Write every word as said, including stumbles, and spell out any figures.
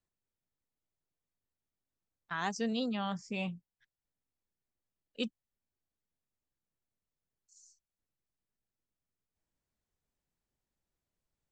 Ah, es un niño, sí. Y